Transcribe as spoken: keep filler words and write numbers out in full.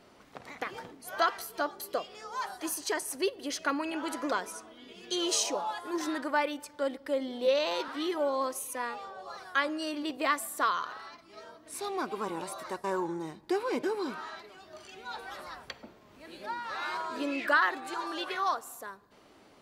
Так, стоп, стоп, стоп. Ты сейчас выбьешь кому-нибудь глаз. И еще нужно говорить только левиоса, а не левиасар. Сама говорю, раз ты такая умная. Давай, давай. Вингардиум левиоса.